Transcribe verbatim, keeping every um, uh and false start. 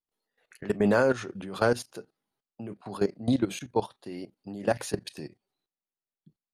Les ménages, du reste, ne pourraient ni le supporter, ni l'accepter.